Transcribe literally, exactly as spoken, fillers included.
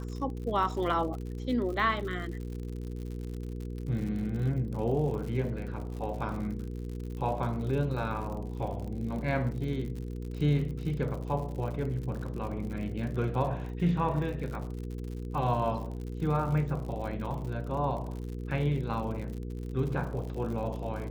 ครอบครัวของเราอะที่หนูได้มานะ อืมโอ้เยี่ยมเลยครับพอฟังพอฟังเรื่องราวของน้องแอมที่ที่ที่เกี่ยวกับครอบครัวที่มีผลกับเรายังไงเนี่ยโดยเฉพาะที่ชอบเรื่องเกี่ยวกับเอ่อที่ว่าไม่สปอยเนาะแล้วก็ให้เราเนี่ยรู้จักอดทนรอคอย